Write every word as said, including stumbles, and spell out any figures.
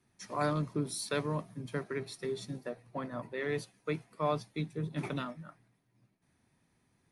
The trial includes several interpretive stations that point out various quake-caused features and phenomena.